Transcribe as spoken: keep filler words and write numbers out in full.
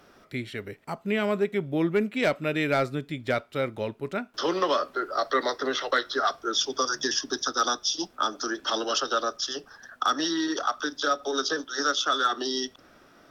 হিসেবে আপনি আমাদেরকে বলবেন কি আপনার এই রাজনৈতিক যাত্রার গল্পটা? ধন্যবাদ। আপনার মাধ্যমে সবাইকে, আপনার শ্রোতাদেরকে শুভেচ্ছা জানাচ্ছি, আন্তরিক ভালোবাসা জানাচ্ছি। আমি আপনি যা বলেছেন দুই হাজার সালে আমি